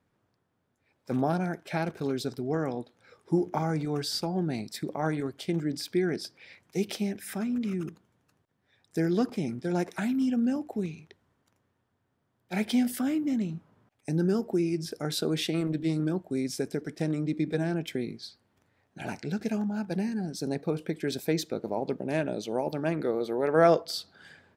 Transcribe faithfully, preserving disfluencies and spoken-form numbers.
The monarch caterpillars of the world, who are your soulmates, who are your kindred spirits, they can't find you. They're looking. They're like, I need a milkweed, but I can't find any. And the milkweeds are so ashamed of being milkweeds that they're pretending to be banana trees. They're like, look at all my bananas. And they post pictures of Facebook of all their bananas or all their mangoes or whatever else.